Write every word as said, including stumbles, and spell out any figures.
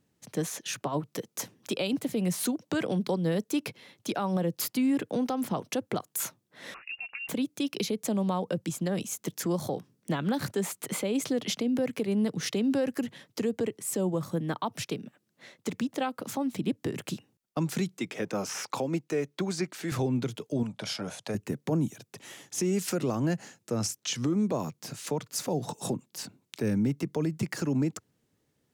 Das spaltet. Die einen finden es super und auch nötig, die anderen zu teuer und am falschen Platz. Freitag ist jetzt noch mal etwas Neues dazugekommen. Nämlich, dass die Seisler Stimmbürgerinnen und Stimmbürger darüber sollen abstimmen können. Der Beitrag von Philipp Bürgi. Am Freitag hat das Komitee eintausendfünfhundert Unterschriften deponiert. Sie verlangen, dass das Schwimmbad vor das Volk kommt. Der Mitte-Politiker und Mitglieder